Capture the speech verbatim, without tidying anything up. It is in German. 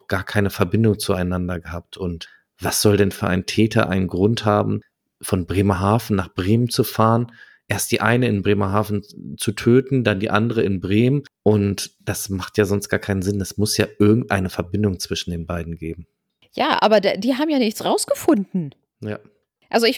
gar keine Verbindung zueinander gehabt. Und was soll denn für ein Täter einen Grund haben, von Bremerhaven nach Bremen zu fahren, erst die eine in Bremerhaven zu töten, dann die andere in Bremen. Und das macht ja sonst gar keinen Sinn. Es muss ja irgendeine Verbindung zwischen den beiden geben. Ja, aber die haben ja nichts rausgefunden. Ja. Also ich